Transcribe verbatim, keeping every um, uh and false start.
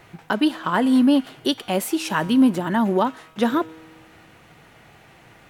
अभी हाल ही में एक ऐसी शादी में जाना हुआ जहाँ